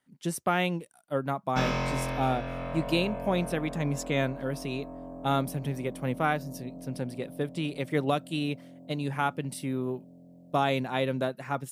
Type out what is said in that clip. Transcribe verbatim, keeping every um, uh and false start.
just buying or not buying, just uh, you gain points every time you scan a receipt. Um, sometimes you get twenty-five, sometimes you get fifty. If you're lucky and you happen to buy an item that happens